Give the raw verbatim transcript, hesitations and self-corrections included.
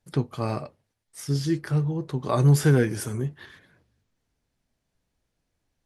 とか、辻かごとか、あの世代ですよね。